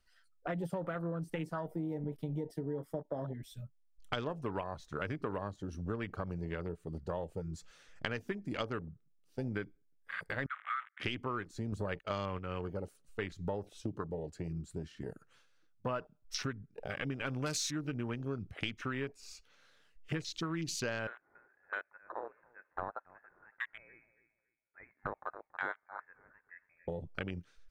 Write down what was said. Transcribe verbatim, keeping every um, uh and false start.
I just hope everyone stays healthy and we can get to real football here soon. I love the roster. I think the roster is really coming together for the Dolphins. And I think the other thing that, I know on paper, it seems like, oh, no, we got to face both Super Bowl teams this year. But, I mean, unless you're the New England Patriots, history said, I mean,